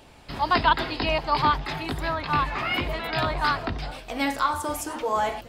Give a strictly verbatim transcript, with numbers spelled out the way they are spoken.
Oh my god, the D J is so hot. He's really hot. He is really hot. And there's also Suboy.